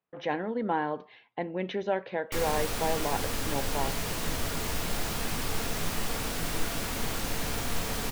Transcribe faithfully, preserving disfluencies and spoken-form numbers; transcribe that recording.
are generally mild, and winters are characterized by a lot of snowfall.